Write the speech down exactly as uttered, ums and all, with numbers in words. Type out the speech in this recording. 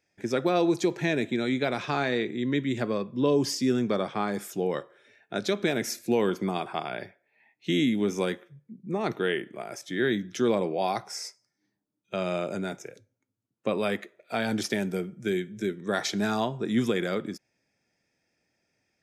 He's like, well, with Joe Panik, you know, you got a high, you maybe have a low ceiling, but a high floor. Uh, Joe Panik's floor is not high. He was like not great last year. He drew a lot of walks, uh, and that's it. But like, I understand the the the rationale that you've laid out is